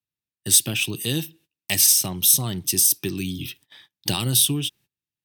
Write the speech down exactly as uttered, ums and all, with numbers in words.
especially if, as some scientists believe, dinosaurs